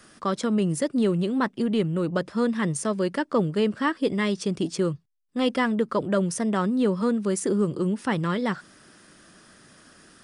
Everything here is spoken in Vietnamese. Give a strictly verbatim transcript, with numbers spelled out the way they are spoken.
có cho mình rất nhiều những mặt ưu điểm nổi bật hơn hẳn so với các cổng game khác hiện nay trên thị trường. Ngày càng được cộng đồng săn đón nhiều hơn với sự hưởng ứng phải nói là